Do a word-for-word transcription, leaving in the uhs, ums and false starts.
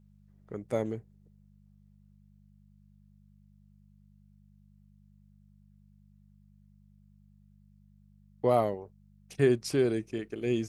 Contame. Wow. Qué chévere que, que leíste.